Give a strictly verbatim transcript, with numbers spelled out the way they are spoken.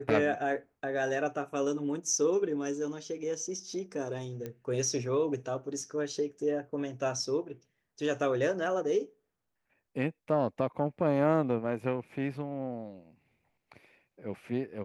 É, sabe? a, a galera tá falando muito sobre, mas eu não cheguei a assistir, cara, ainda. Conheço o jogo e tal, por isso que eu achei que tu ia comentar sobre. Tu já tá olhando ela daí? Então, tô acompanhando, mas eu fiz um. Eu fiz,